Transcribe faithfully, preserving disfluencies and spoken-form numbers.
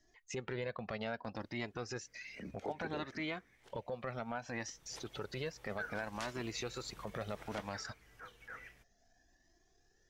siempre viene acompañada con tortilla. Entonces, o compras la tortilla o compras la masa y haces tus tortillas, que va a quedar más delicioso si compras la pura masa.